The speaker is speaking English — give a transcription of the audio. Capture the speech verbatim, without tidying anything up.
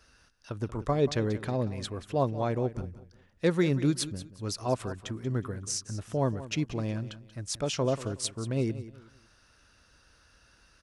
of the proprietary colonies were flung wide open. Every inducement was offered to immigrants in the form of cheap land, and special efforts were made